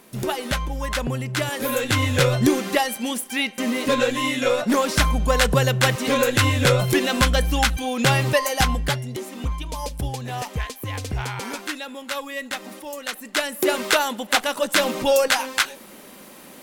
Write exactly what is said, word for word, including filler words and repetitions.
Baila poeta molitano Tololilo New dance move street ini Tololilo No shaku gwala gwala bati Tololilo Fina monga supu No impelela mukati ndisi mutima opuna Dance ya ka Fina monga wenda kufola Si dance ya mpambu paka kocha mpola